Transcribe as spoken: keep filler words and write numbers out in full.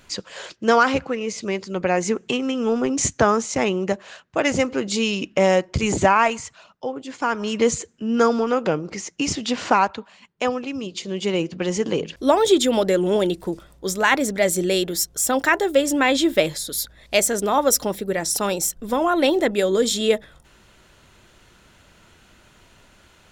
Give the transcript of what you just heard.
Não há reconhecimento no Brasil em nenhuma instância ainda, por exemplo, de é, trisais ou de famílias não monogâmicas. Isso, de fato, é um limite no direito brasileiro. Longe de um modelo único, os lares brasileiros são cada vez mais diversos. Essas novas configurações vão além da biologia,